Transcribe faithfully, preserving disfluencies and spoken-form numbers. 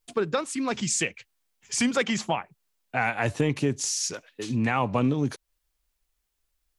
but it doesn't seem like he's sick. Seems like he's fine. Uh, I think it's now abundantly